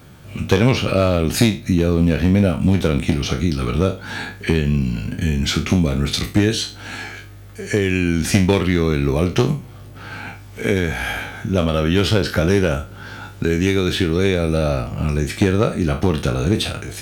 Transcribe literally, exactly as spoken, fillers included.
Tenemos al Cid y a doña Jimena muy tranquilos aquí, la verdad, en, en su tumba a nuestros pies, el cimborrio en lo alto, eh, la maravillosa escalera de Diego de Sirodé a la, a la izquierda y la puerta a la derecha.